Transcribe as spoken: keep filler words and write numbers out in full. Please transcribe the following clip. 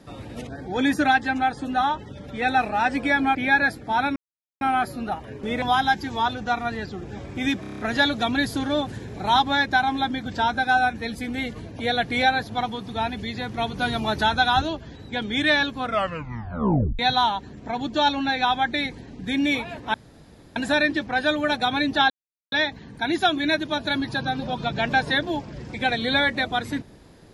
Police రాజ్యం నడుస్తుందా, ఇలా రాజకీయం టీఆర్ఎస్ పాలన నడుస్తుందా? మీరు వాళ్ళు వచ్చి వాళ్ళు ధర్నా చేసుడు, ఇది ప్రజలు గమనిస్తున్నారు. రాబోయే తరంలో మీకు చేత కాదని తెలిసింది. ఇలా టీఆర్ఎస్ ప్రభుత్వం కానీ బీజేపీ ప్రభుత్వం చేత కాదు, ఇక మీరే వెళ్ళుకోరు. ఇలా ప్రభుత్వాలు ఉన్నాయి కాబట్టి దీన్ని అనుసరించి ప్రజలు కూడా గమనించాలి. కనీసం వినతి పత్రం ఇచ్చేందుకు ఒక గంట సేపు ఇక్కడ నిలబెట్టే పరిస్థితి